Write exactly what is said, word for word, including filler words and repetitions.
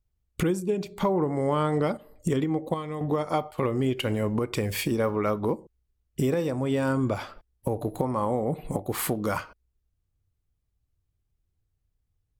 President Paulo Muwanga yali mukwano gwa Apollo Milton Obote Nfiirabulago era yamuyamba okukomawo okufuga.